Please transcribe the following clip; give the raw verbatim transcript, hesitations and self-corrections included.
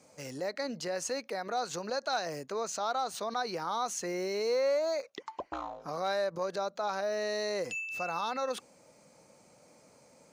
लेकिन जैसे ही camera zoom लेता है तो वो सारा सोना यहाँ से गायब हो जाता है। फरहान और उस